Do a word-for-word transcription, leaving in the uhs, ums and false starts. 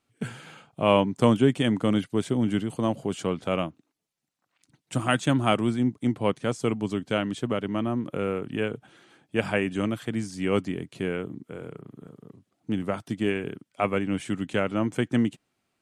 تا اونجایی که امکانش باشه اونجوری خودم خوشحال‌ترم، چون هرچی هم هر روز این این پادکست داره بزرگتر میشه برای منم یه یه هیجان خیلی زیادیه که می‌دونی وقتی که اولینو شروع کردم فکر نمی‌کردم